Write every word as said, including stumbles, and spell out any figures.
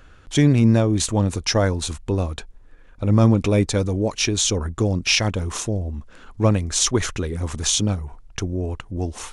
Soon he nosed one of the trails of blood, and a moment later the watchers saw a gaunt shadow form running swiftly over the snow toward Wolf.